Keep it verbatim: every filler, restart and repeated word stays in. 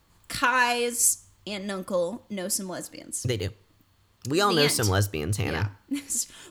Kai's aunt and uncle know some lesbians. They do. We all the know end. some lesbians, Hannah. Yeah.